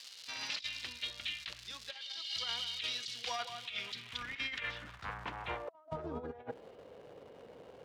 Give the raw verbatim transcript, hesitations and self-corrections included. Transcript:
You got to practice what you preach.